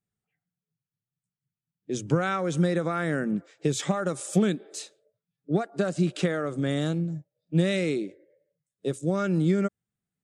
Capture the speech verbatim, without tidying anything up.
His brow is made of iron, his heart of flint. What doth he care of man? Nay, if one universe